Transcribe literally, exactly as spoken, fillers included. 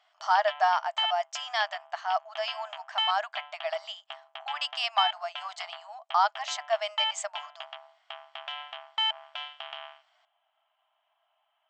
ಭಾರತ ಅಥವಾ ಚೀನಾದಂತಹ ಉದಯೋನ್ಮುಖ ಮಾರುಕಟ್ಟೆಗಳಲ್ಲಿ ಹೂಡಿಕೆ ಮಾಡುವ ಯೋಜನೆಯು ಆಕರ್ಷಕವೆಂದೆನಿಸಬಹುದು.